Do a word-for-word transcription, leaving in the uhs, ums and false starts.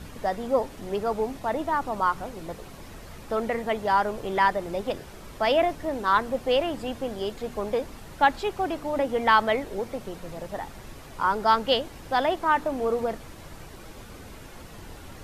கதியோ மிகவும் பரிதாபமாக உள்ளது. தொண்டர்கள் யாரும் இல்லாத நிலையில் பெயருக்கு நான்கு பேரை ஜீப்பில் ஏற்றிக்கொண்டு கட்சி கொடி கூட இல்லாமல் ஓட்டு கேட்டு வருகிறார். ஆங்காங்கே தலை காட்டும் ஒருவர்